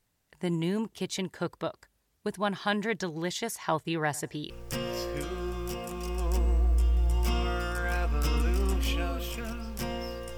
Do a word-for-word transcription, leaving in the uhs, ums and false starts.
The Noom Kitchen Cookbook, with one hundred delicious, healthy recipes.